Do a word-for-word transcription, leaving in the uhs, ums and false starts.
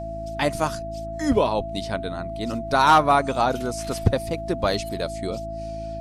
einfach überhaupt nicht Hand in Hand gehen. Und da war gerade das, das perfekte Beispiel dafür.